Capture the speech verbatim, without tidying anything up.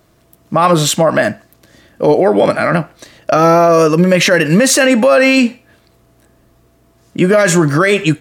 Mom is a smart man. Or, or woman, I don't know. Uh, let me make sure I didn't miss anybody. You guys were great. You